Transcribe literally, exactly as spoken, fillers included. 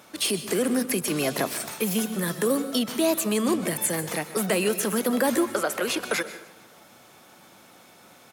четырнадцать метров. Вид на Дон и пять минут до центра. Сдается в этом году. Застройщик Ж.